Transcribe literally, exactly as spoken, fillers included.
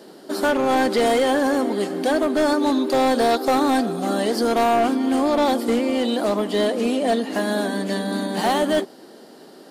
خرج يبغي الدرب منطلقا ويزرع النور في الأرجاء ألحانا. هذا